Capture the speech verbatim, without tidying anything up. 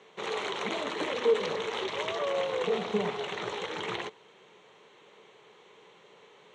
Bonsoir.